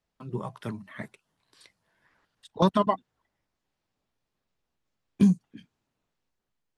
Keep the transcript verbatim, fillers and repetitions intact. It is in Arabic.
عنده اكتر من حاجه. هو طبعا